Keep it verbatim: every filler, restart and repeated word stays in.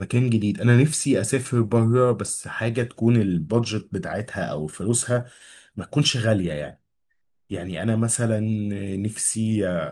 مكان جديد، انا نفسي اسافر بره، بس حاجه تكون البادجت بتاعتها او فلوسها ما تكونش غاليه يعني. يعني انا مثلا نفسي